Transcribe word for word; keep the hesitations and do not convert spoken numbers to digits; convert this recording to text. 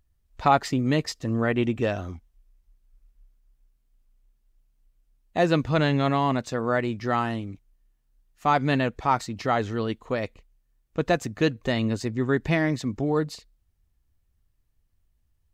Epoxy mixed and ready to go. As I'm putting it on, it's already drying. Five minute epoxy dries really quick. But that's a good thing, because if you're repairing some boards,